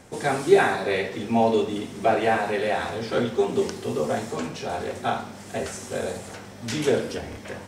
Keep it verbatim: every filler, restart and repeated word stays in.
cambiare il modo di variare le aree, cioè il condotto dovrà incominciare a essere divergente.